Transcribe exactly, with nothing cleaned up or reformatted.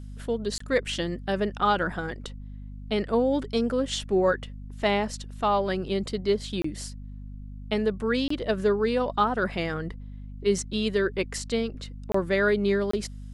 Full description of an otter hunt, an old English sport fast falling into disuse, and the breed of the real otter hound is either extinct or very nearly